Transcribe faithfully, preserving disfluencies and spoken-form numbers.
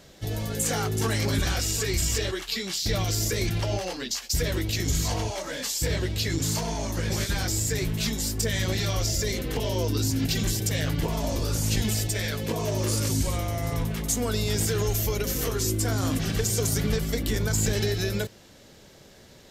Top brain when I say Syracuse, y'all say orange. Syracuse, orange. Syracuse, orange. When I say Q-Town, y'all say ballers. Q-Town, ballers. Q-Town, ballers. Wow. twenty and zero for the first time. It's so significant, I said it in the